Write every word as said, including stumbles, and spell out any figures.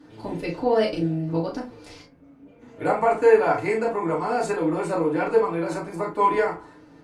Confecode en Bogotá. Gran parte de la agenda programada se logró desarrollar de manera satisfactoria